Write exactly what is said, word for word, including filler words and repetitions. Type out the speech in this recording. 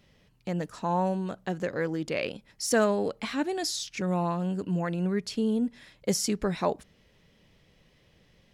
in the calm of the early day. So having a strong morning routine is super helpful.